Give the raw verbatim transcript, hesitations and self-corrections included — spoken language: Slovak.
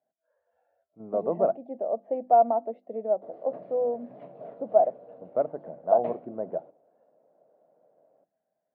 No dobré. Hezky ti to odsejpá, má to štyri dvadsaťosem. Super. No perfektné, na úhorky mega.